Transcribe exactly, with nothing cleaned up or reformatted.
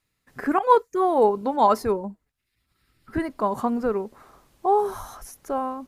그런 것도 너무 아쉬워. 그니까 강제로. 아 진짜